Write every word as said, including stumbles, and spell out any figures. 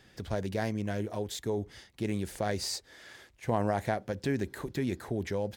to play the game, you know, old school, get in your face, try and rack up, but do the do your core job.